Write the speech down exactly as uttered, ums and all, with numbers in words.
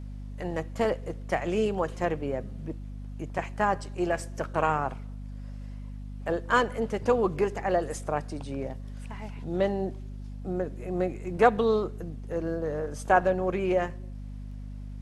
أن التعليم والتربية تحتاج إلى استقرار. الآن أنت توك قلت على الاستراتيجية. صحيح. من, من قبل الأستاذة نورية